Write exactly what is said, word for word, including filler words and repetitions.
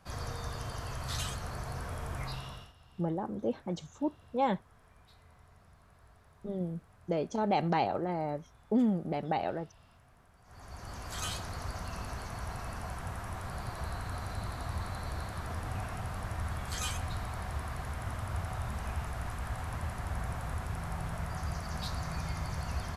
mười lăm tới hai mươi phút nha. Ừ, để cho đảm bảo là ừ, đảm bảo là